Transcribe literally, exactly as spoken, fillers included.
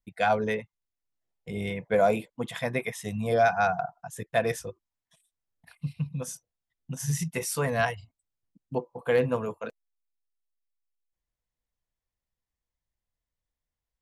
explicable, eh, pero hay mucha gente que se niega a aceptar eso. No sé, no sé si te suena. Ay, bu- buscaré el nombre, buscaré.